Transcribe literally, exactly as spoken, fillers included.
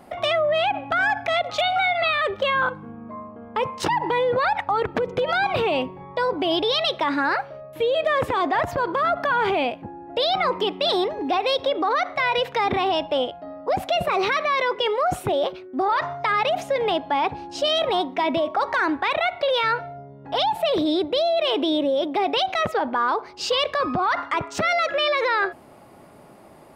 हुए भागकर जंगल में आ गया। अच्छा बलवान और बुद्धिमान है। तो भेड़िए ने कहा, सीधा साधा स्वभाव का है। तीनों के तीन गधे की बहुत तारीफ कर रहे थे। उसके सलाहदारों के मुंह से बहुत तारीफ सुनने पर शेर ने गधे को काम पर रख लिया। ऐसे ही धीरे धीरे गधे का स्वभाव शेर को बहुत अच्छा लगने लगा।